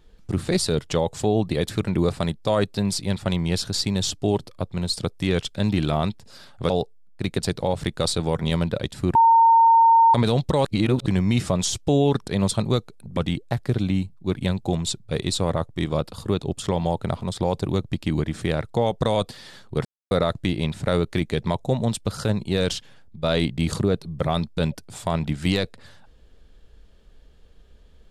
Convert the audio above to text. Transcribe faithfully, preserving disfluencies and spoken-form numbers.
Professor Jacques Voll, die uitvoerende hoof van die Titans, een van die mees gesiene sportadministrateurs in die land, wat Cricket Suid-Afrika se waarnemende uitvoer. Ons gaan met hom praat oor die ekonomie van sport en ons gaan ook by die Eckerley ooreenkoms by S A Rugby wat groot opslaa maak en dan gaan ons later ook bietjie oor die V R K praat, oor rugby en vroue cricket, maar kom ons begin eers by die groot brandpunt van die week.